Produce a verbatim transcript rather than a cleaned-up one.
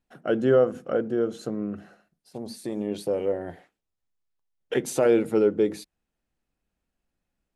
I do have, I do have some, some seniors that are excited for their big